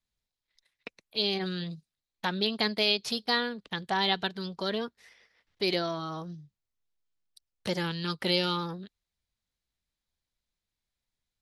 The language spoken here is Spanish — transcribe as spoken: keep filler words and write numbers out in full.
Em, También canté de chica, cantaba era parte de un coro, pero, pero no creo.